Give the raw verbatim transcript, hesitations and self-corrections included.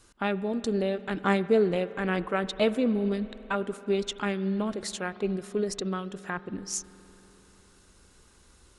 I want to live and I will live, and I grudge every moment out of which I am not extracting the fullest amount of happiness.